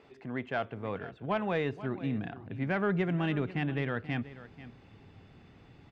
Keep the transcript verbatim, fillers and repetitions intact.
can reach out to voters. One way is through email. If you've ever given money to a candidate or a campaign,